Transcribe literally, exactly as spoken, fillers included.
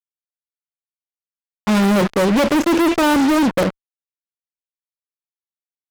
Ah, ok. Yo pensé que estaban juntos.